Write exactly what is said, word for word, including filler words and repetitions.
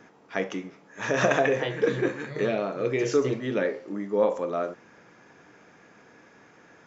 hiking. hiking. Mm, yeah. Okay. So maybe like we go out for lunch.